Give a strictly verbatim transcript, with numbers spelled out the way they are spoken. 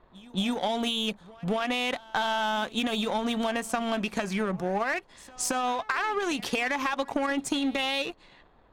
you only wanted, uh, you know, you only wanted someone because you were bored. So I don't really care to have a quarantine bay.